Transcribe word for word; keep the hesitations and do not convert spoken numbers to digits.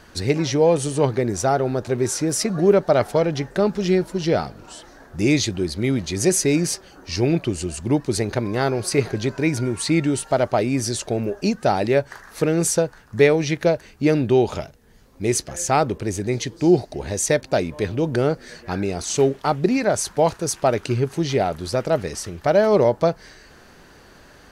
Os religiosos organizaram uma travessia segura para fora de campos de refugiados. Desde dois mil e dezesseis, juntos os grupos encaminharam cerca de três mil sírios para países como Itália, França, Bélgica e Andorra. Mês passado, o presidente turco Recep Tayyip Erdogan ameaçou abrir as portas para que refugiados atravessem para a Europa,